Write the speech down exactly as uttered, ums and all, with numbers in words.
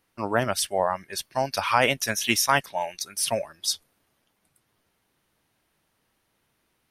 Rameswaram is prone to high-intensity cyclones and storms.